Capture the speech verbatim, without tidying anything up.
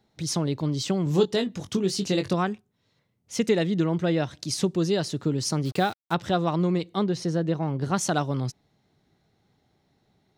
remplissant les conditions, vaut-elle pour tout le cycle électoral ? C'était l'avis de l'employeur qui s'opposait à ce que le syndicat, après avoir nommé un de ses adhérents grâce à la renonce,